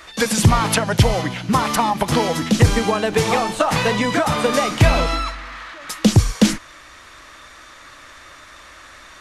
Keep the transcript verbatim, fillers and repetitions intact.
This is my territory, my time for glory. If you wanna be on top, then you got to let go.